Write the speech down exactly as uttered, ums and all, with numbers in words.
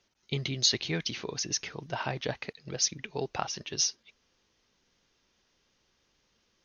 Indian security forces killed the hijacker and rescued all passengers.